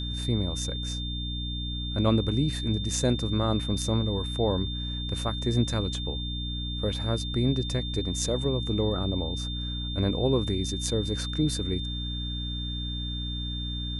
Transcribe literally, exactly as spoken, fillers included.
female sex. And on the belief in the descent of man from some lower form, the fact is intelligible, for it has been detected in several of the lower animals, and in all of these it serves exclusively